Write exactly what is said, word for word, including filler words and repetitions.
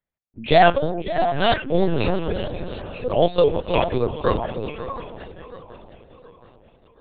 Java is not only a language, but also a popular programming language.